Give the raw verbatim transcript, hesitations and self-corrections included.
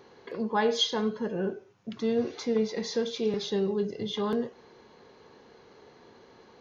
Weishampel due to his association with Jean